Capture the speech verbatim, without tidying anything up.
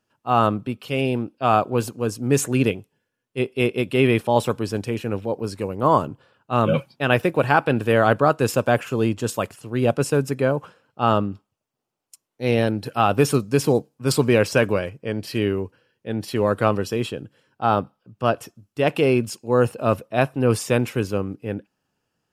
um, became uh, was was misleading. It, it, it gave a false representation of what was going on. Um, yep. And I think what happened there, I brought this up actually just like three episodes ago. Um, and uh, this will this will this will be our segue into into our conversation. Uh, but decades worth of ethnocentrism in